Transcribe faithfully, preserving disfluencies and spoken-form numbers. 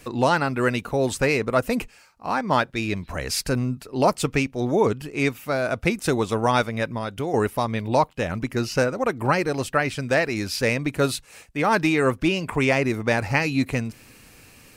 line under any calls there, but I think I might be impressed, and lots of people would, if uh, a pizza was arriving at my door if I'm in lockdown, because uh, what a great illustration that is, Sam, because the idea of being creative about how you can